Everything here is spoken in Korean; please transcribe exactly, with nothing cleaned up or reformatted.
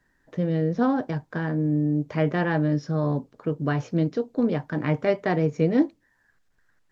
들면서 약간 달달하면서 그리고 마시면 조금 약간 알딸딸해지는